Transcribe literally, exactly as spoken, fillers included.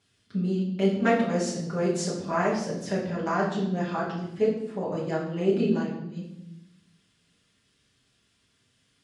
Me and my dress a great surprise and said her large and were hardly fit for a young lady like me.